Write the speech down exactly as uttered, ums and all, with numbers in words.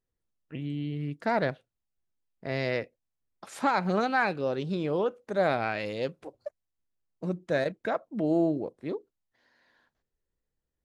E, cara, é, falando agora em outra época, outra época boa, viu?